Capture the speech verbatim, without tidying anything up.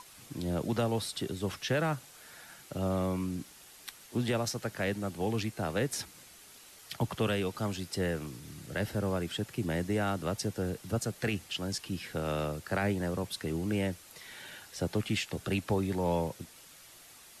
udalosť zo včera. Um, udiala sa taká jedna dôležitá vec, o ktorej okamžite referovali všetky médiá. dvadsaťtri členských uh, krajín Európskej únie sa totiž to pripojilo